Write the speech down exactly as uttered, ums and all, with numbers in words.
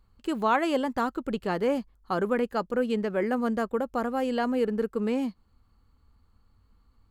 வாழையெல்லாம் தாக்கு பிடிக்காதே, அறுவடைக்கு அப்புறம் இந்த வெள்ளம் வந்தா கூட பரவாயில்லாம இருந்திருக்குமே.